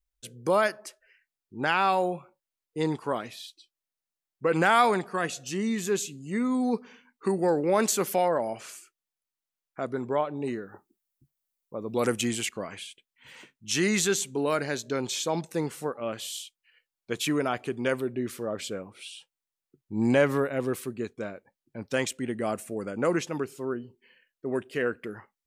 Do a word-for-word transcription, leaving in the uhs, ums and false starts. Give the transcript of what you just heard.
but now in Christ. But now in Christ Jesus, you who were once afar off have been brought near by the blood of Jesus Christ. Jesus' blood has done something for us that you and I could never do for ourselves. Never, ever forget that. And thanks be to God for that. Notice number three, the word character.